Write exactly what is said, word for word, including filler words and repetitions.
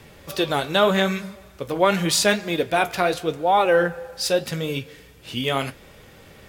did not know him, but the one who sent me to baptize with water said to me, He on